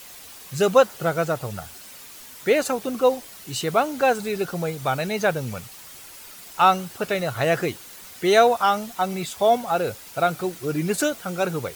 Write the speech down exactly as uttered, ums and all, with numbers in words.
जोबोद रागा जाथावना! बे सावथुनखौ इसेबां गाज्रि रोखोमै बानायनाय जादोंमोन। आं फोथायनो हायाखै बेयाव आं आंनि सम आरो रांखौ ओरैनोसो थांगारहोबाय!